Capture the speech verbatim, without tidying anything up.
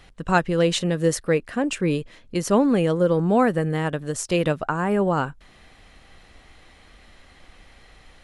The population of this great country is only a little more than that of the state of Iowa.